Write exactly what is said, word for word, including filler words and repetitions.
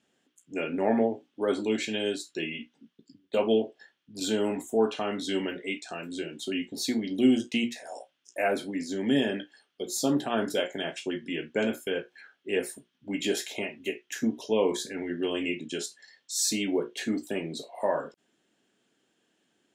the normal resolution is, the double zoom, four times zoom, and eight times zoom. So you can see we lose detail as we zoom in, but sometimes that can actually be a benefit if we just can't get too close and we really need to just see what two things are.